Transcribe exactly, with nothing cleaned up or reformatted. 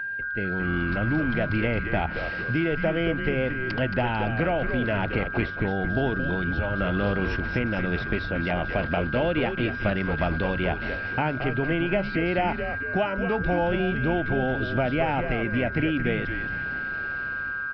Una lunga diretta direttamente da Gropina, che è questo borgo in zona Loro Ciuffenna dove spesso andiamo a fare baldoria, e faremo baldoria anche domenica sera, quando poi dopo svariate diatribe